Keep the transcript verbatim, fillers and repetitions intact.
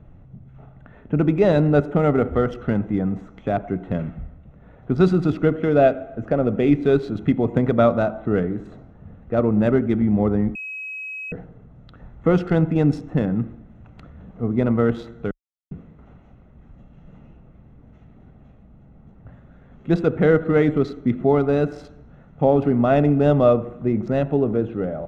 So to begin, let's turn over to First Corinthians chapter ten. Because this is the scripture that is kind of the basis as people think about that phrase. God will never give you more than you can. First Corinthians ten, we'll begin in verse thirteen. Just to paraphrase what's before this, Paul's reminding them of the example of Israel.